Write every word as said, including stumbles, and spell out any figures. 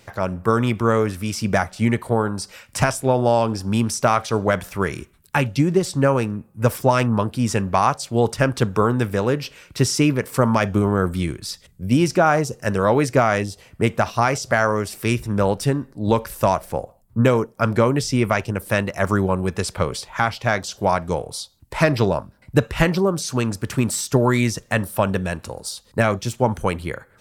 on Bernie Bros, V C-backed unicorns, Tesla longs, meme stocks, or Web three. I do this knowing the flying monkeys and bots will attempt to burn the village to save it from my boomer views. These guys, and they're always guys, make the High Sparrows Faith Militant look thoughtful. Note, I'm going to see if I can offend everyone with this post. Hashtag squad goals. Pendulum. The pendulum swings between stories and fundamentals. Now, just one point here.